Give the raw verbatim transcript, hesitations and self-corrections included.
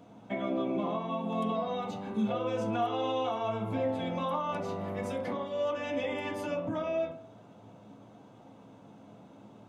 On the Marvel launch, love is not a victory march, it's a cold and it's a